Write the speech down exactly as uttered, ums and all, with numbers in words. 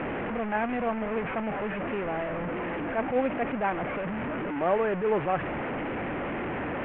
Namjerom ili samo pozitiva, evo. Kako uvijek, tak i danas. Malo je bilo zahtjevno.